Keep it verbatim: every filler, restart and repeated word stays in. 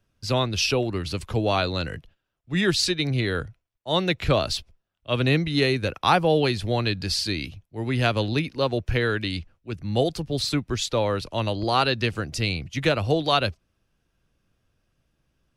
is on the shoulders of Kawhi Leonard. We are sitting here on the cusp of an N B A that I've always wanted to see, where we have elite-level parity with multiple superstars on a lot of different teams. You got a whole lot of